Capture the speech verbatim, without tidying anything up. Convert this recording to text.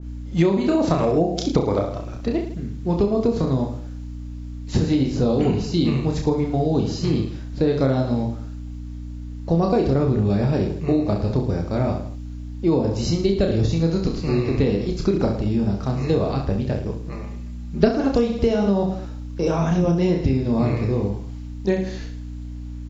予備動作の大きいとこだったんだってね。もともとその所持率は多いし、うん、持ち込みも多いし、うん、それからあの細かいトラブルはやはり多かったとこやから、うん、要は地震で言ったら余震がずっと続いてて、うん、いつ来るかっていうような感じではあったみたいよ、うん、だからといってあのいやあれはねっていうのはあるけど、うん、で